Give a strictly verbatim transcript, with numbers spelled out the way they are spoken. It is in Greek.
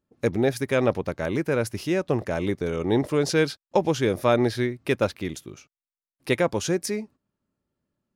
Εμπνεύστηκαν από τα καλύτερα στοιχεία των καλύτερων influencers, όπως η εμφάνιση και τα skills τους. Και κάπως έτσι